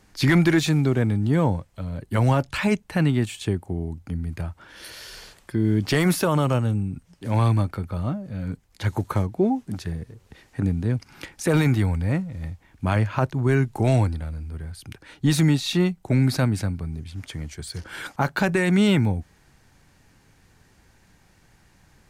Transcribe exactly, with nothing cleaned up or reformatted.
지금 들으신 노래는요, 어, 영화 타이타닉의 주제곡입니다. 그 제임스 어너라는 영화음악가가 작곡하고 이제 했는데요. 셀린 디온의 My Heart Will Go On이라는 노래였습니다. 이수미 씨 공삼이삼 번님 신청해 주셨어요. 아카데미 뭐